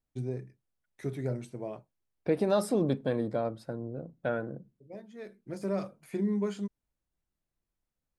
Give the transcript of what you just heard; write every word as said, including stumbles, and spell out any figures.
de kötü gelmişti bana. Peki nasıl bitmeliydi abi sence? Yani Bence mesela filmin başında